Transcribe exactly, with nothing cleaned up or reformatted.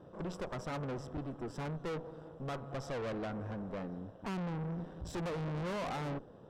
Kristo kasama ng Espiritu Santo, magpasawalang hanggan. Amen. Sumainyo ang